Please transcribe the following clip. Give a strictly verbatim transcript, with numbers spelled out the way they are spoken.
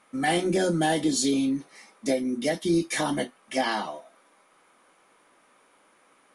Manga Magazine Dengeki Comic Gao!